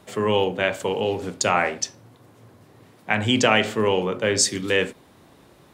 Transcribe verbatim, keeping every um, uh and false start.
For all, therefore, all have died. And he died for all, that those who live